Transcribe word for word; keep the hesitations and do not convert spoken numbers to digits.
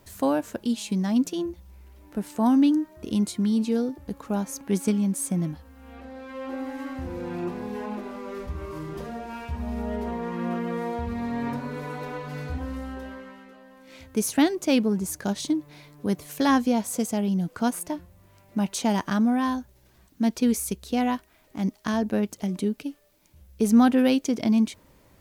four for issue nineteen, Performing the Intermedial Across Brazilian Cinema. This roundtable discussion with Flavia Cesarino Costa, Marcella Amoral, Mateus Sequeira and Albert Alduque is moderated and introduced